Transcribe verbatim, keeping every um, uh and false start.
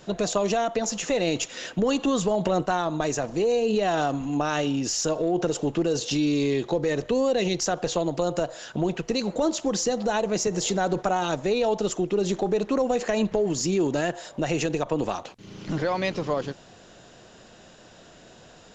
o pessoal já pensa diferente. Muitos vão plantar mais aveia, mais outras culturas de cobertura. A gente sabe que o pessoal não planta muito trigo. Quantos por cento da área vai ser destinado para aveia, outras culturas de cobertura, ou vai ficar em pousio, né, na região de Capão do Vado? Realmente, Roger,